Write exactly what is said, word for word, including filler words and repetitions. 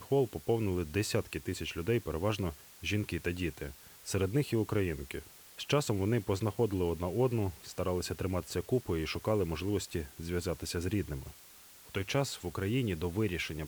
Хол поповнили десятки тисяч людей, переважно жінки та діти. Серед них і українки. З часом вони познаходили одна одну, старалися триматися купою і шукали можливості зв'язатися з рідними. В той час в Україні до вирішення